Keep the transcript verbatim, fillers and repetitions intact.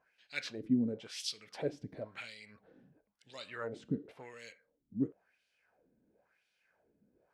Actually, if you want to just sort of test a campaign, write your own script for it,